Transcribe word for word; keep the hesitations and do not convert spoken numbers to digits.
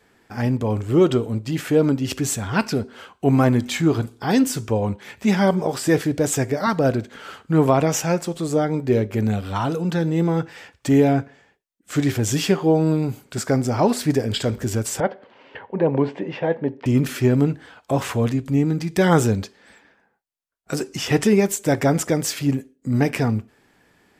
einbauen würde. Und die Firmen, die ich bisher hatte, um meine Türen einzubauen, die haben auch sehr viel besser gearbeitet. Nur war das halt sozusagen der Generalunternehmer, der für die Versicherung das ganze Haus wieder instand gesetzt hat. Und da musste ich halt mit den Firmen auch Vorlieb nehmen, die da sind. Also ich hätte jetzt da ganz, ganz viel meckern